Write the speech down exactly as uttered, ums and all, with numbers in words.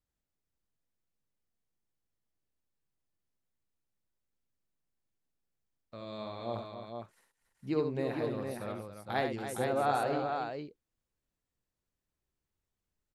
اه دي أمنية حلوة الصراحة، عادي، بس أنا بقى إيه،